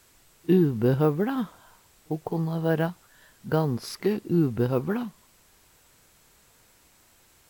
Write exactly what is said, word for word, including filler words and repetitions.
ubehøvla. Hun kunne være ganske ubehøvla.